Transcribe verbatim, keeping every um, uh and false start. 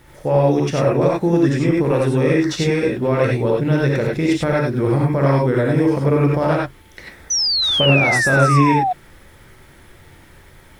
خواو چارواکو د جمعې په ورځ ویل چې دواړه هیوادونه د کړکېچ په اړه د دوهم پړاو بیړنیو خبرو لپاره خپل استازي